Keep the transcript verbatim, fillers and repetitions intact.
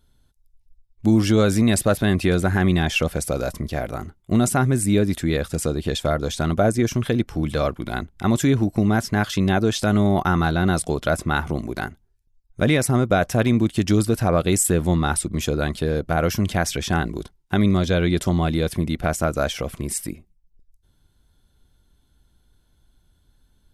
بورژوازی نسبت به امتیاز همین اشراف حسادت می‌کردن. اونا سهم زیادی توی اقتصاد کشور داشتن و بعضیاشون خیلی پولدار بودن، اما توی حکومت نقشی نداشتن و عملاً از قدرت محروم بودن. ولی از همه بدتر این بود که جزو طبقه سوم محسوب می‌شدن که براشون کسر شأن بود. همین ماجرای تو مالیات میدی پس از اشراف نیستی.